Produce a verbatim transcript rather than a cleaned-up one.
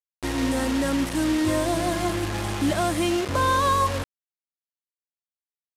ngàn năm thương nhớ lỡ hình bóng